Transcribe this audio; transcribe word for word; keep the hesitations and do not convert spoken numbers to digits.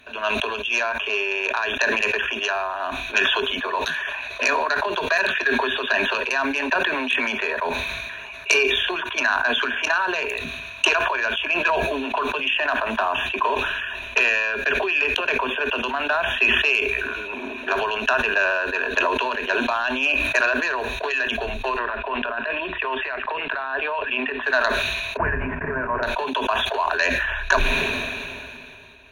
ad un'antologia che ha il termine perfidia nel suo titolo. È un racconto perfido in questo senso, è ambientato in un cimitero e sul, tina- sul finale tira fuori dal cilindro un colpo di scena fantastico, eh, per cui il lettore è costretto a domandarsi se la volontà del, del, dell'autore di Albani era davvero quella di comporre un racconto natalizio o se al contrario l'intenzione era quella di scrivere un racconto pasquale.